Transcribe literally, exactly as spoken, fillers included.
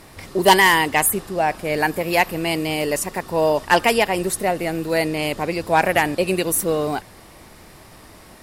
Udana gazituak lantegiak hemen Lesakako Alkaiaga industrialdean duen pabilioko harreran egin diguzu